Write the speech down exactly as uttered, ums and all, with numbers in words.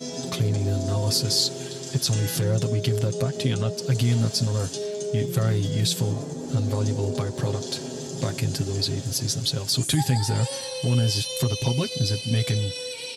cleaning and analysis, it's only fair that we give that back to you. And that, again, that's another very useful and valuable byproduct back into those agencies themselves. So two things there. One is for the public, is it making